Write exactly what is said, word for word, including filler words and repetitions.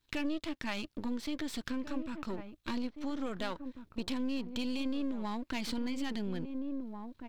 सरकारनि थाखाय गंसे गोसोखां खाम्फाखौ आलिपुर र'डआव बिथांनि दिल्लीनि न'आव गायसननाय जादोंमोन।